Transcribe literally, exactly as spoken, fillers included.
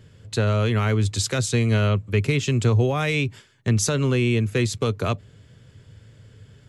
Uh, you know, I was discussing a vacation to Hawaii, and suddenly in Facebook up